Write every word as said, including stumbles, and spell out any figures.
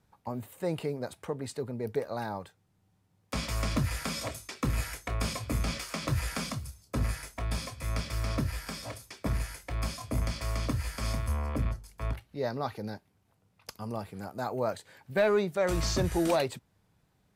I'm thinking that's probably still going to be a bit loud. Yeah, I'm liking that. I'm liking that. That works. Very, very simple way to